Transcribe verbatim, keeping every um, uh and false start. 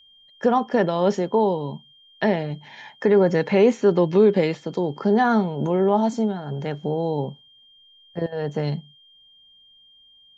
그렇게 넣으시고, 네. 그리고 이제 베이스도, 물 베이스도 그냥 물로 하시면 안 되고, 그 이제